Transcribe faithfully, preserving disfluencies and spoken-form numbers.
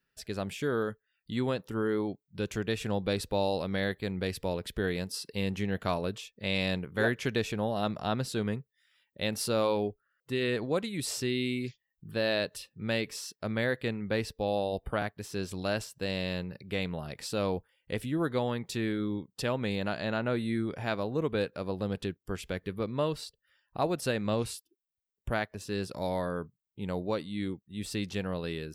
because I'm sure you went through the traditional baseball, American baseball experience in junior college, and very yep. traditional, I'm I'm assuming. And so, did what do you see that makes American baseball practices less than game-like? So, if you were going to tell me, and I, and I know you have a little bit of a limited perspective, but most, I would say most practices are, you know, what you, you see generally is